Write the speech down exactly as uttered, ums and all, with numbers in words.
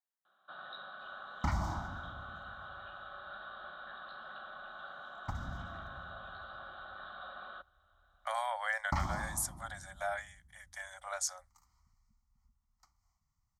Oh, bueno, no lo había visto por ese lado y, y tienes razón.